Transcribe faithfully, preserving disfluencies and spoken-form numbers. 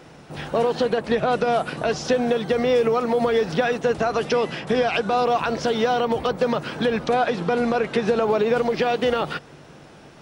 رصدت لهذا السن الجميل والمميز جائزة هذا الشوط، هي عبارة عن سيارة مقدمة للفائز بالمركز الأول. إذا مشاهدينا